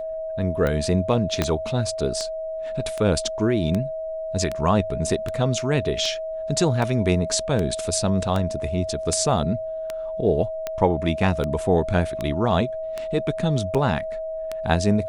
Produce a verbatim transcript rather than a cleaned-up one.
and grows in bunches or clusters. At first green, as it ripens it becomes reddish, until having been exposed for some time to the heat of the sun, or probably gathered before perfectly ripe, it becomes black, as in the